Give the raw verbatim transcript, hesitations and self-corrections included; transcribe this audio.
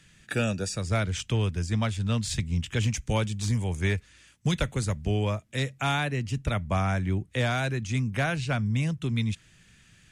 essas áreas todas, imaginando o seguinte, que a gente pode desenvolver muita coisa boa, é a área de trabalho, é a área de engajamento ministerial.